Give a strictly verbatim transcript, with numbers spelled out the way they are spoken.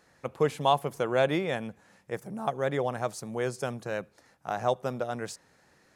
to push them off if they're ready, and if they're not ready, I want to have some wisdom to uh, help them to understand.